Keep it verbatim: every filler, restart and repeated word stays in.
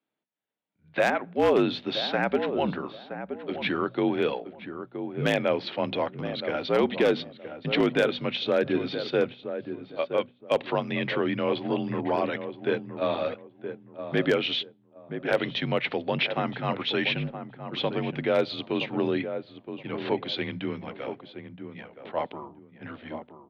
That was the that Savage was Wonder the Savage of Jericho Hill. Of Jericho Hill. Man, that was fun talking Man, to those guys. I hope you guys enjoyed that as much as I did. As I said, uh, up, up front in the intro, you know, I was a little neurotic that uh, maybe I was just maybe having too much of a lunchtime conversation or something with the guys as opposed to really, you know, focusing and doing like a you know, proper interview.